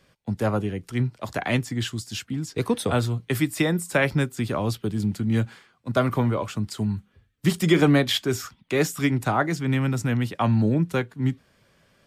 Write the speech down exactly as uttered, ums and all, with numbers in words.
Und der war direkt drin. Auch der einzige Schuss des Spiels. Ja, gut so. Also Effizienz zeichnet sich aus bei diesem Turnier. Und damit kommen wir auch schon zum wichtigeren Match des gestrigen Tages. Wir nehmen das nämlich am Montag mit